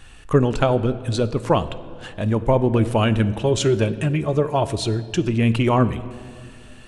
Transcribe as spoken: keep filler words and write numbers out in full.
Colonel Talbot is at the front, and you'll probably find him closer than any other officer to the Yankee Army.